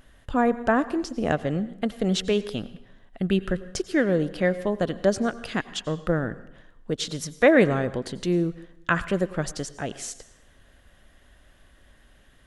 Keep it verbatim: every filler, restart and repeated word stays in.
Pie back into the oven and finish baking, and be particularly careful that it does not catch or burn, which it is very liable to do after the crust is iced.